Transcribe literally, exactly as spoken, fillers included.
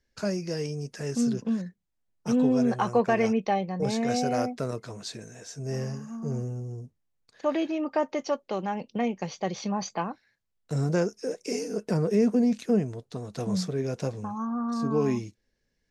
海外に対する憧れなんかが、憧れみたいなね。もしかしたらあったのかもしれないですね。うん、それに向かってちょっと何、何かしたりしました？あだえあの英語に興味持ったのは多分それが多分すごい